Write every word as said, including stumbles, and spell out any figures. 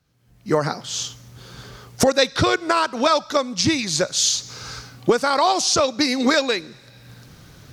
your house. For they could not welcome Jesus without also being willing